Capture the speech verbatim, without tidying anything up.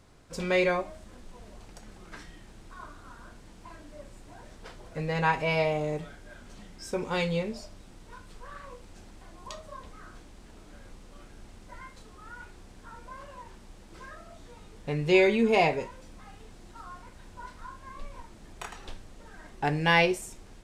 tomato. And then I add some onions. And there you have it. A nice